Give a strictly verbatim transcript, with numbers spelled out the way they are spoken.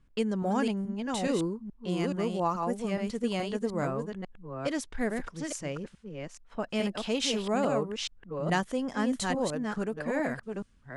In the morning, you know, too, Anne will walk with him to the end of the road. It is perfectly safe, for in Acacia Road, nothing untoward could occur.